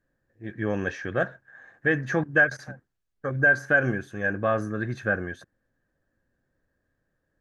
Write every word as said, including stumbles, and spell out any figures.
yoğunlaşıyorlar. Ve çok ders çok ders vermiyorsun, yani bazıları hiç vermiyorsun.